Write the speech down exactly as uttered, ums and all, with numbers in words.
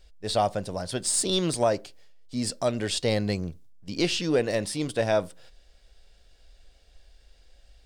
this offensive line. So it seems like he's understanding the issue and, and seems to have